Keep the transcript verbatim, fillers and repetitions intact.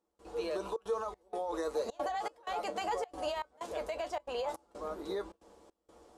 बिल्कुल जो ना वो हो गया था। ये जरा दिखाएं कितने का चेक दिया आपने, कितने का चेक लिया? ये